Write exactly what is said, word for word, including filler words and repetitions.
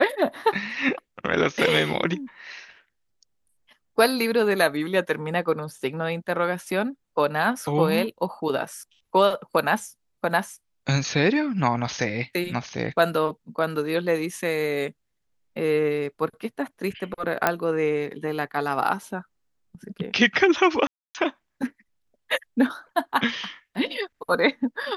Me lo sé de memoria. ¿Cuál libro de la Biblia termina con un signo de interrogación? ¿Jonás, Oh, Joel o Judas? Jo- Jonás, Jonás. ¿en serio? No, no sé, Sí. no sé. Cuando, cuando Dios le dice, eh, ¿por qué estás triste por algo de, de la calabaza? Así que, ¿Qué calabaza? no, por, e-